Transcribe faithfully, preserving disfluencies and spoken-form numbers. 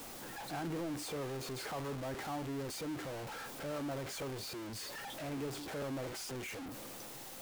Ambulance service is covered by County of Simcoe Paramedic Services, Angus Paramedic Station.